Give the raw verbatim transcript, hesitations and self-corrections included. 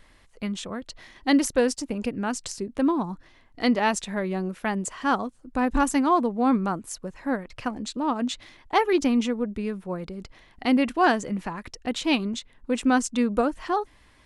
in short, and disposed to think it must suit them all. And as to her young friend's health, by passing all the warm months with her at Kellynch Lodge, every danger would be avoided, and it was, in fact, a change which must do both health